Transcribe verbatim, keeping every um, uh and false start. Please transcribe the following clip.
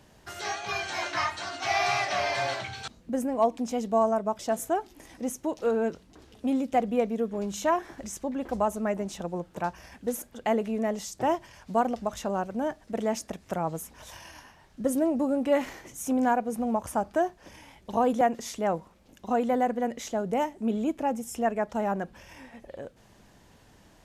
Біздің Алтын шаш балалар бақшасы милли тәрбие беру бойынша республика база майданчығы болып тұра. Біз әлігі юнәлішті барлық бақшаларыны бірләштіріп тұрабыз. Біздің бүгінгі семинарыбыздың мақсаты ғаилән ішләу. Ғаиләләр белән эшләүдә милли традицияләргә таянып